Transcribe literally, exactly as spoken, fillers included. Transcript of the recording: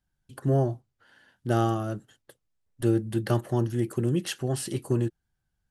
Uniquement d'un de- de- d'un point de vue économique, je pense économique.